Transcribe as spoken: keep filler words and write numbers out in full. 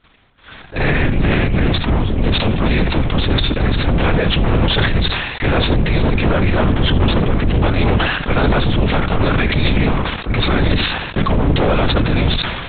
Eh, estamos, estamos proyectos, entonces eh, centrales, unos ejes que da sentido y que da vida, por supuesto, al ámbito humano, pero además es un factor de reequilibrio, porque sabéis, como en todas las anteriores,